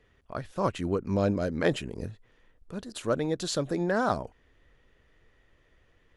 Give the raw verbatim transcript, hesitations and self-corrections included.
I thought you wouldn't mind my mentioning it, but it's running into something now.